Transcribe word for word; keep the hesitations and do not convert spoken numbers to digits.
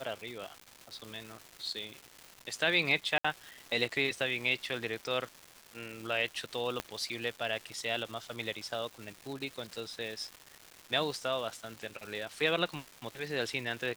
para arriba, más o menos, sí. Está bien hecha, el script está bien hecho, el director mmm, lo ha hecho todo lo posible para que sea lo más familiarizado con el público, entonces me ha gustado bastante en realidad. Fui a verla como, como tres veces al cine antes de